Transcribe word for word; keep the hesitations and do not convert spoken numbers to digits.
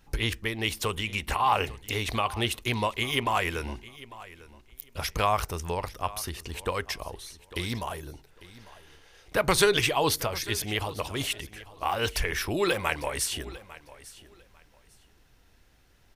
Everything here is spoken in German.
Ich bin nicht so digital. Ich mag nicht immer E-Meilen. Er sprach das Wort absichtlich deutsch aus. E-Meilen. Der persönliche Austausch ist mir halt noch wichtig. Alte Schule, mein Mäuschen.